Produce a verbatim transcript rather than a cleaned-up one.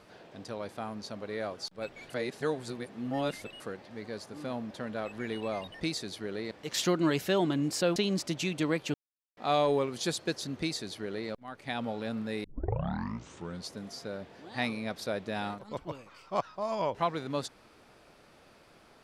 until I found somebody else. But Faith, there was a bit more for it because the film turned out really well. Pieces, really. Extraordinary film. And so scenes did you direct your... Oh, well, it was just bits and pieces, really. Mark Hamill in the, for instance, uh, hanging upside down. Oh, probably the most